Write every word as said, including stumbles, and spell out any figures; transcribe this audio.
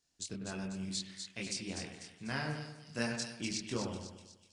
The Malamute eighty-eight. Now that is gone.